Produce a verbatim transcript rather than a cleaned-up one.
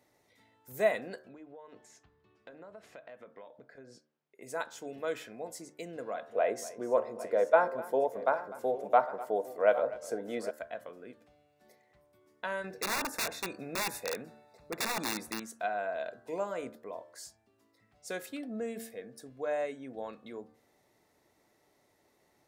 Then we want another forever block because his actual motion, once he's in the right place, we want him to go back and forth and back and forth and back and forth forever, so we use a forever loop. And in order to actually move him, we're going to use these uh, glide blocks. So if you move him to where you want your